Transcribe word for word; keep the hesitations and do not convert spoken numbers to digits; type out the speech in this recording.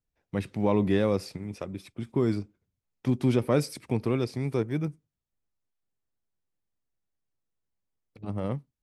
Mas, tipo, aluguel, assim, sabe? Esse tipo de coisa. Tu, tu já faz esse tipo de controle, assim, na tua vida? Aham.